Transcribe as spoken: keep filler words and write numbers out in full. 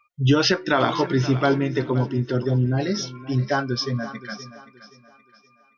Joseph trabajó principalmente como pintor de animales, pintando escenas de caza.